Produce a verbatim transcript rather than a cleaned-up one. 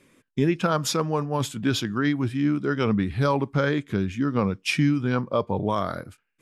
Anytime someone wants to disagree with you, they're going to be hell to pay because you're going to chew them up alive.